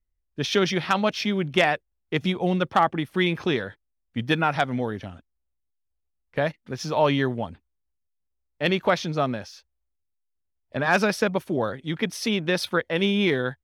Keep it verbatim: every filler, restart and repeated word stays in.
This shows you how much you would get if you own the property free and clear, if you did not have a mortgage on it. Okay, this is all year one. Any questions on this? And as I said before, you could see this for any year